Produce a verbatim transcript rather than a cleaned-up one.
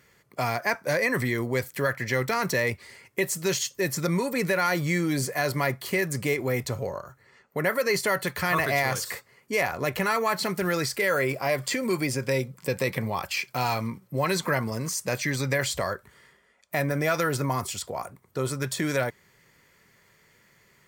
uh, ep- uh, interview with director Joe Dante, it's the sh- it's the movie that I use as my kids' gateway to horror. Whenever they start to kind of ask, choice. yeah, like, can I watch something really scary? I have two movies that they that they can watch. Um, one is Gremlins. That's usually their start. And then the other is the Monster Squad. Those are the two that I...